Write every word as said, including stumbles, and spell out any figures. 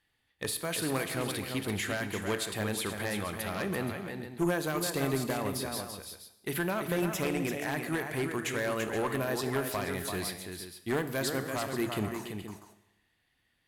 especially when it comes to keeping track of which tenants are paying on time and who has outstanding balances. If you're not maintaining an accurate paper trail and organizing your finances, your investment property can